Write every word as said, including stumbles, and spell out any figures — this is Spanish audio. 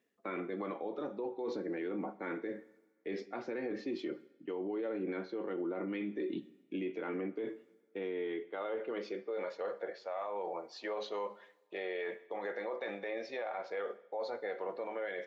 Bastante. Bueno, otras dos cosas que me ayudan bastante es hacer ejercicio. Yo voy al gimnasio regularmente y literalmente eh, cada vez que me siento demasiado estresado o ansioso, que como que tengo tendencia a hacer cosas que de pronto no me benefician